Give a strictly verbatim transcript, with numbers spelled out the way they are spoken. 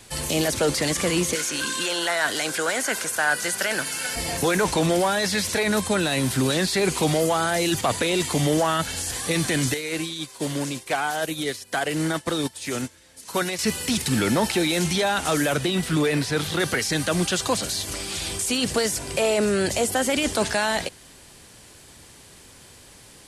en las producciones que dices y, y en la, la influencer que está de estreno. Bueno, ¿cómo va ese estreno con la influencer? ¿Cómo va el papel? ¿Cómo va entender y comunicar y estar en una producción con ese título, ¿no? Que hoy en día hablar de influencers representa muchas cosas. Sí, pues eh, esta serie toca